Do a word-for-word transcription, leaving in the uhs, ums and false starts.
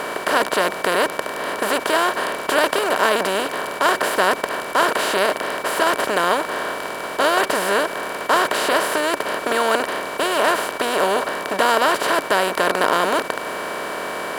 کھچتت زکیا tracking I D اکھ ستھ اکھ شےٚ ستھ نو ٲٹھ زٕ اکھ شےٚ سۭتۍ میون ای ایف پی او دعویٰ چھا طے کَرنہٕ آمُت؟